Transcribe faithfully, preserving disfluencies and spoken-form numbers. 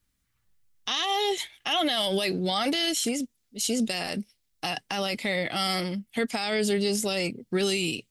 I I don't know. Like Wanda, she's she's bad. I, I like her. Um, her powers are just like really